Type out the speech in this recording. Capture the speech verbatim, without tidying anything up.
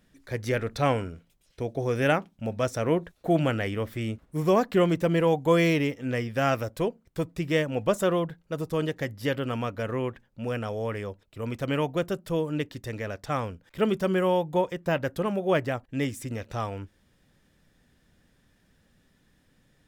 Kajiado Town. Tukuhuthira Mombasa Road kuma Nairobi. Thutha wa kilomita mirongo iri na ithathatũ tutige Mombasa Road na tutonye Kajiado na Maga Road mwena worio. Kilomita mirongo ĩtatũ ni Kitengela Town. Kilomita mirongo ĩtandatũ na mũgwanja ni Isinya Town.